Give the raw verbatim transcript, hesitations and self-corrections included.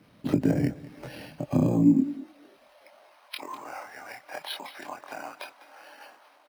a day. Um, how do you make that something like that?